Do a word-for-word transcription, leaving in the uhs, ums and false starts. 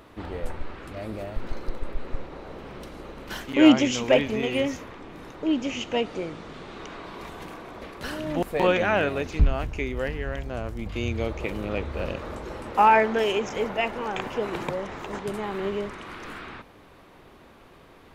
Yeah, gang gang. Who you disrespecting, nigga? Who you disrespecting? Boy, boy I gotta let you know I kill you right here, right now. If you think you gonna kill me like that. Alright, look, it's, it's back on. Kill me, bro. Let's get down, nigga.